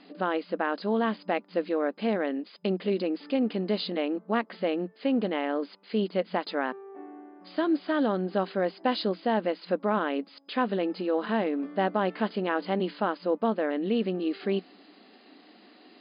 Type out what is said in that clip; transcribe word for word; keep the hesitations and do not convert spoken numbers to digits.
advice about all aspects of your appearance, including skin conditioning, waxing, fingernails, feet, et cetera. Some salons offer a special service for brides, traveling to your home, thereby cutting out any fuss or bother and leaving you free.